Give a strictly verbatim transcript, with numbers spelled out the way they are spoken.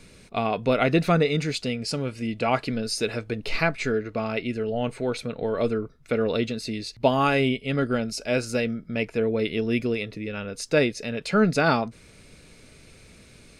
Uh, but I did find it interesting, some of the documents that have been captured by either law enforcement or other federal agencies by immigrants as they make their way illegally into the United States. And it turns out